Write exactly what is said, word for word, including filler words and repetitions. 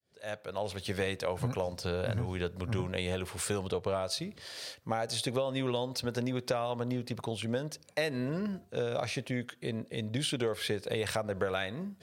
De app en alles wat je weet over klanten en hoe je dat moet doen en je hele fulfillment operatie. Maar het is natuurlijk wel een nieuw land met een nieuwe taal, met een nieuw type consument. En uh, als je natuurlijk in, in Düsseldorf zit en je gaat naar Berlijn,